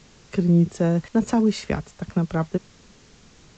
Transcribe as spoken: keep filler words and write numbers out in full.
Krynice na cały świat tak naprawdę.